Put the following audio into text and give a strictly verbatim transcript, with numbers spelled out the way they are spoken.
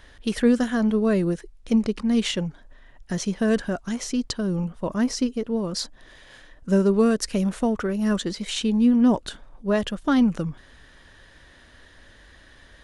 He threw the hand away with indignation as he heard her icy tone, for icy it was, though the words came faltering out as if she knew not where to find them.